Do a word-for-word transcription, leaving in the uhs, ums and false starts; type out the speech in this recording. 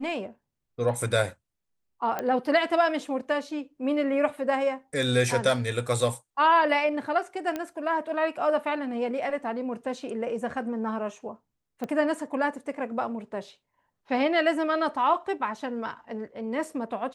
نية. تروح في داهية. اه لو طلعت بقى مش مرتشي، مين اللي يروح في داهية؟ اللي انا. شتمني اللي قذفني. اه لان خلاص كده الناس كلها هتقول عليك اه ده فعلا هي ليه قالت عليه مرتشي الا اذا خد منها رشوة، فكده الناس كلها هتفتكرك بقى مرتشي. فهنا لازم انا اتعاقب عشان ما الناس ما تقعدش